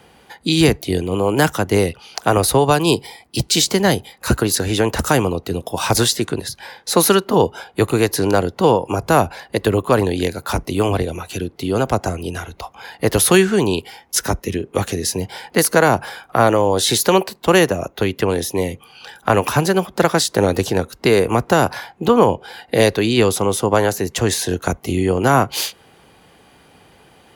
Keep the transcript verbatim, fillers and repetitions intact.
イーエー っていうのの中で、あの相場に一致してない確率が非常に高いものっていうのをこう外していくんです。そうすると、翌月になると、また、えっと、ろく割の イーエー が勝ってよん割が負けるっていうようなパターンになると。えっと、そういうふうに使ってるわけですね。ですから、あの、システムトレーダーといってもですね、あの、完全なほったらかしっていうのはできなくて、また、どの、えっと、イーエー をその相場に合わせてチョイスするかっていうような、